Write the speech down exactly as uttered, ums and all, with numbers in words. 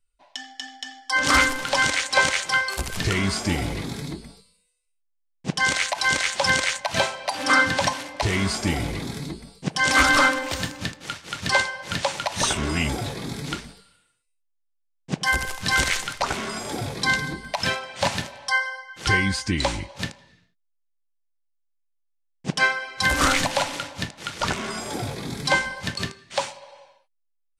Tasty. Tasty. Sweet. Tasty.